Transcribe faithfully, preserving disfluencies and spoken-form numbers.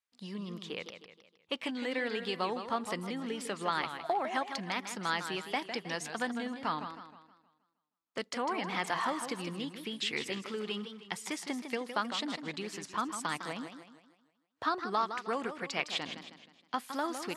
Union Kit. It can literally give old pumps a new lease of life or help to maximize the effectiveness of a new pump. The Torium has a host of unique features, including assistant fill function that reduces pump cycling, pump locked rotor protection, a flow switch